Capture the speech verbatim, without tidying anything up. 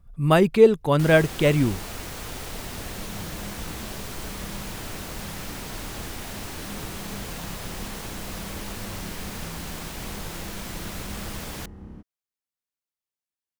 Michael Conrad Carew